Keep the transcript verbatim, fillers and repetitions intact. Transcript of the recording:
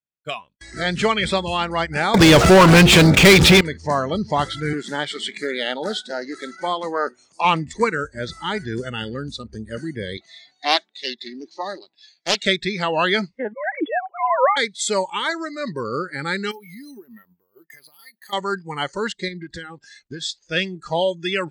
And joining us on the line right now, the aforementioned K T McFarland, Fox News national security analyst. Uh, you can follow her on Twitter, as I do, and I learn something every day, at K T McFarland. Hey, K T, how are you? Good morning, Jim. All right, so I remember, and I know you remember, because I covered, when I first came to town, this thing called the